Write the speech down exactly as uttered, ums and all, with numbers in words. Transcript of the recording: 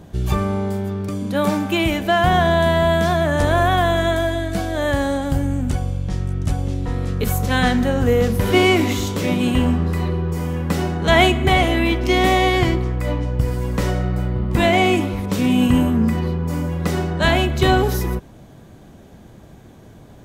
Don't give up. It's time to live fierce dreams like Mary did. Brave dreams like Joseph.